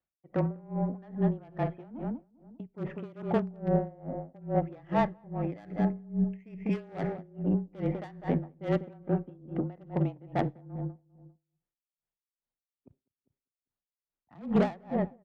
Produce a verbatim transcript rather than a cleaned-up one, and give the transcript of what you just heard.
me tomo unas mini vacaciones y pues quiero como, como viajar, como ir a algún sitio así interesante, no sé de pronto si tú me recomiendas alguno. Ay, gracias.